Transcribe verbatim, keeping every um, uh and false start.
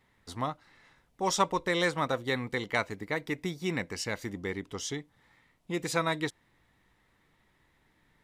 Πόσα αποτελέσματα βγαίνουν τελικά θετικά και τι γίνεται σε αυτή την περίπτωση για τις ανάγκες